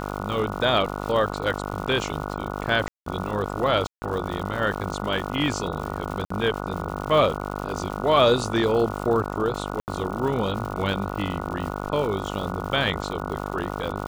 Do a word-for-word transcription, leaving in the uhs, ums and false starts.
No doubt Clark's expedition to capture the Northwest, where the Americans might easily have been nipped in the bud. As it was, the old fortress was a ruin when he reposed on the banks of the creek at its